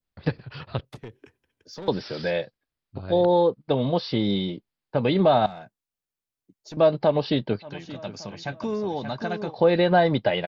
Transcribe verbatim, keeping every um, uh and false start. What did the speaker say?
みたいなあって。そうですよね。こはい。こ、でももし、多分今、一番楽しい時というか、多分そのひゃくをなかなか超えれないみたい